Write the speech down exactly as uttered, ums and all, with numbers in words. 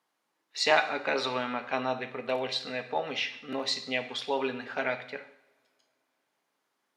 Вся оказываемая Канадой продовольственная помощь носит необусловленный характер.